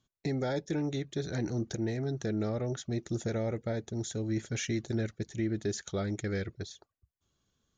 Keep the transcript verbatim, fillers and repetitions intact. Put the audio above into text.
Im Weiteren gibt es ein Unternehmen der Nahrungsmittelverarbeitung sowie verschiedener Betriebe des Kleingewerbes.